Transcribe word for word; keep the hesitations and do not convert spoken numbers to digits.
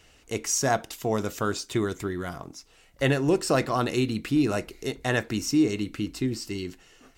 except for the first two or three rounds. And it looks like on A D P, like N F B C A D P too, Steve,